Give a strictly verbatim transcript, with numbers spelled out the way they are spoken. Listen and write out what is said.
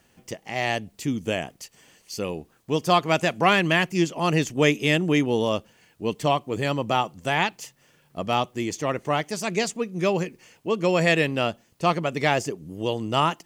to add to that. So we'll talk about that. Brian Matthews on his way in. We will uh, we'll talk with him about that, about the start of practice. I guess we can go ahead. We'll go ahead and uh, talk about the guys that will not